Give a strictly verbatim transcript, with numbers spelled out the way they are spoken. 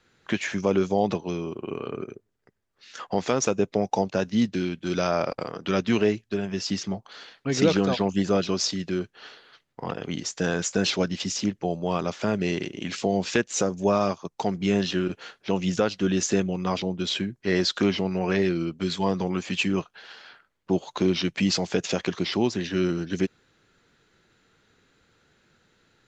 que tu vas le vendre. euh, Enfin, ça dépend, comme tu as dit, de, de la, de la durée de l'investissement. Si j'en- Exactement. j'envisage aussi de... Ouais, oui, c'est un, c'est un choix difficile pour moi à la fin, mais il faut en fait savoir combien je, j'envisage de laisser mon argent dessus et est-ce que j'en aurai euh, besoin dans le futur pour que je puisse en fait faire quelque chose et je, je vais